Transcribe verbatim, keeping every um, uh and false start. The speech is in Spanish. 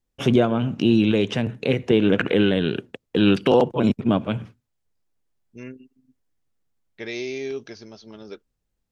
se llaman y le echan este el, el, el- el todo por encima, pues. Mm, creo que sé más o menos de...